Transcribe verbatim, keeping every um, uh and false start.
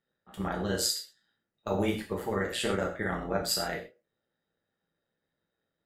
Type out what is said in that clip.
to my list a week before it showed up here on the website.